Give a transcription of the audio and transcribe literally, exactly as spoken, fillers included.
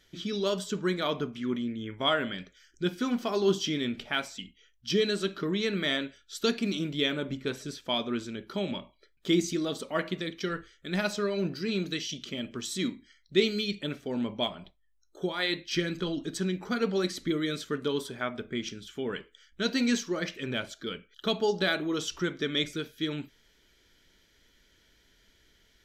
He loves to bring out the beauty in the environment. The film follows Jin and Cassie. Jin is a Korean man stuck in Indiana because his father is in a coma. Casey loves architecture and has her own dreams that she can't pursue. They meet and form a bond. Quiet, gentle, it's an incredible experience for those who have the patience for it. Nothing is rushed, and that's good. Couple that with a script that makes the film